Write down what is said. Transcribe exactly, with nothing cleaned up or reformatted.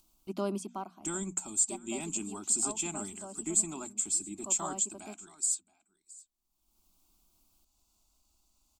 During coasting, the engine works as a generator, producing electricity to charge the batteries.